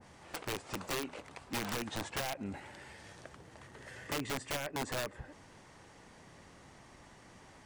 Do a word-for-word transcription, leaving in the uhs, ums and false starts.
is to date your Briggs and Stratton. Briggs and Strattons have